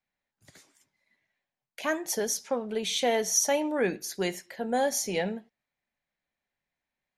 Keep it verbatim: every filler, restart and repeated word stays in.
Cantus probably shares same roots with Commercium.